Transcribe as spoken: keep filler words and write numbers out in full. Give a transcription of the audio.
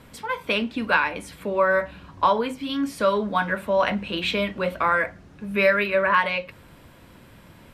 I just want to thank you guys for always being so wonderful and patient with our very erratic